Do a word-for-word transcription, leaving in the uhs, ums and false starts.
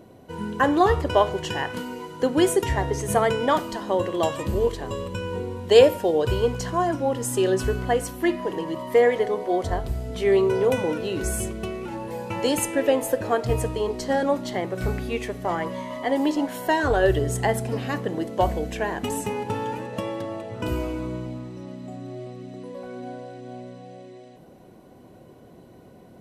Unlike a bottle trap, the Wizard Trap is designed not to hold a lot of water. Therefore, the entire water seal is replaced frequently with very little water during normal use. This prevents the contents of the internal chamber from putrefying and emitting foul odours, as can happen with bottle traps.